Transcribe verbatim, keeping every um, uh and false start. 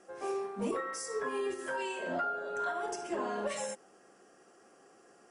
Makes me feel I'd come.